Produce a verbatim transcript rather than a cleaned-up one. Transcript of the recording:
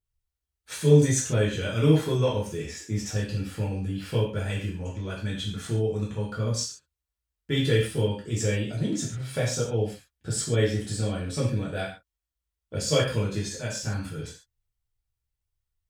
Full disclosure, an awful lot of this is taken from the Fogg behaviour model I've mentioned before on the podcast. B J Fogg is a, I think he's a professor of persuasive design or something like that, a psychologist at Stanford.